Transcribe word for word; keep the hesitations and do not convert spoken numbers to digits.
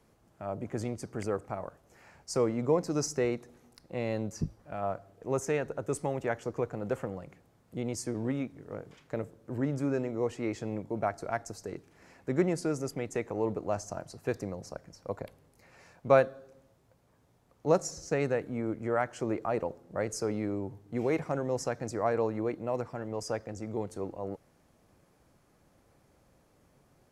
uh, because you need to preserve power. So you go into the state, and uh, let's say at, at this moment you actually click on a different link. You need to re, uh, kind of redo the negotiation and go back to active state. The good news is this may take a little bit less time, so fifty milliseconds. Okay. But let's say that you, you're actually idle, right? So you, you wait one hundred milliseconds, you're idle, you wait another one hundred milliseconds, you go into a